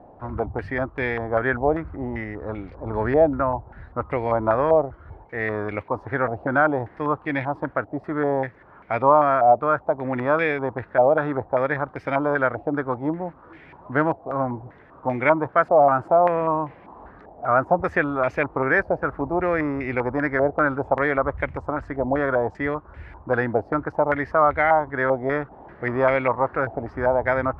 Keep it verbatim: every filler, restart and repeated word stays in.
del presidente Gabriel Boric y el, el gobierno, nuestro gobernador, eh, los consejeros regionales, todos quienes hacen partícipe a toda, a toda esta comunidad de, de pescadoras y pescadores artesanales de la región de Coquimbo. Vemos con, con grandes pasos avanzados, avanzando hacia el, hacia el progreso, hacia el futuro y, y lo que tiene que ver con el desarrollo de la pesca artesanal. Así que muy agradecido de la inversión que se ha realizado acá. Creo que hoy día ver los rostros de felicidad de acá de nuestro